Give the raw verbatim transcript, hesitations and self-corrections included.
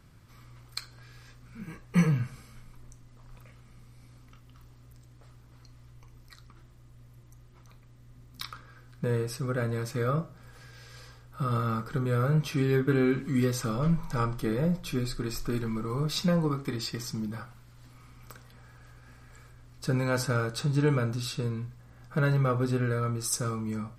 네, 스물 안녕하세요. 아, 그러면 주일 예배를 위해서 다 함께 주 예수 그리스도 이름으로 신앙 고백 드리시겠습니다. 전능하사 천지를 만드신 하나님 아버지를 내가 믿사오며